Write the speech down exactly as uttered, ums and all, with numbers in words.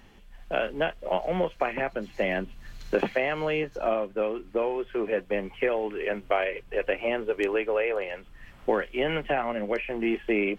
uh, not almost by happenstance, the families of those those who had been killed in by at the hands of illegal aliens were in the town in Washington, D C